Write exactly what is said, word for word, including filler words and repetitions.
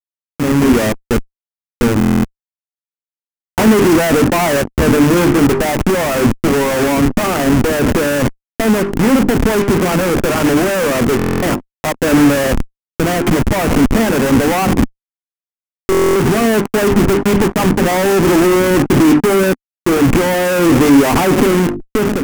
I may be rather biased, having lived in the backyard for a long time, but uh, one of the most beautiful places on earth that I'm aware of is up in uh, the National Park in Canada, in the Rockies. It's one of those places that people come from all over the world to be tourists, to enjoy the uh, hiking, just a